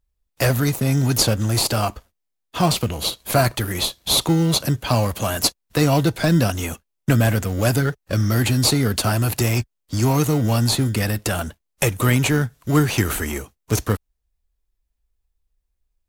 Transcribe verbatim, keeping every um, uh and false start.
everything would suddenly stop. Hospitals, factories, schools, and power plants, they all depend on you. No matter the weather, emergency, or time of day, you're the ones who get it done. At Grainger, we're here for you with